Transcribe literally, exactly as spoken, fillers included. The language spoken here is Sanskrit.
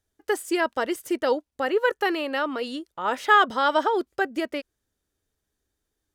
भारतस्य परिस्थितौ परिवर्तनेन मयि आशाभावः उत्पद्यते।